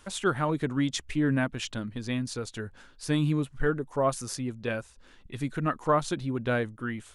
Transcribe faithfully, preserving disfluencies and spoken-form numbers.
asked her how he could reach Pir Napishtim, his ancestor, saying he was prepared to cross the Sea of Death. If he could not cross it, he would die of grief.